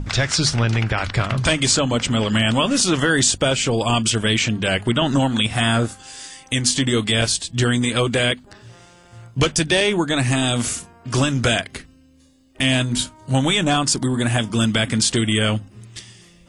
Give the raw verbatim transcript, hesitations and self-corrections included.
Texas Lending dot com. Thank you so much, Miller Man. Well, this is a very special observation deck. We don't normally have in-studio guests during the O-Deck, but today we're going to have Glenn Beck. And when we announced that we were going to have Glenn Beck in studio,